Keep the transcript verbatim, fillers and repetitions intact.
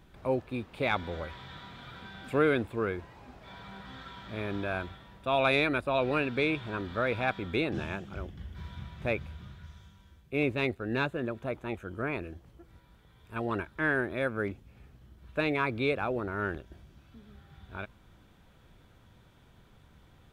Okie cowboy, through and through. And uh, that's all I am, that's all I wanted to be, and I'm very happy being that. I don't take anything for nothing, don't take things for granted. I want to earn everything I get, I want to earn it.